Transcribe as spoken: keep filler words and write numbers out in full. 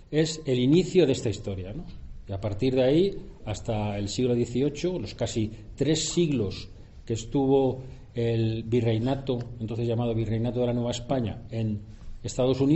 es el inicio de esta historia, ¿no? Y a partir de ahí, hasta el siglo dieciocho, los casi tres siglos que estuvo el virreinato, entonces llamado Virreinato de la Nueva España, en Estados Unidos,